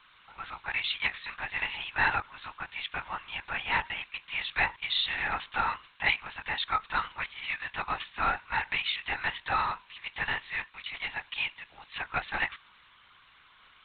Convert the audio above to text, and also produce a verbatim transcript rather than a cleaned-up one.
dolgozókkal, és igyekszünk azért a helyi vállalkozókat is bevonni ebbe a járdaépítésbe, és azt a tájékoztatást kaptam, hogy jövő tavasszal már be is ütemezte a kivitelező, úgyhogy ez a két útszakasz a legfontosabb.